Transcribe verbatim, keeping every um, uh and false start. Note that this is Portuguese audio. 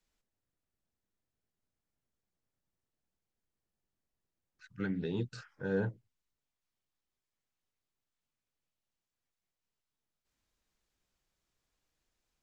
Suplemento. É.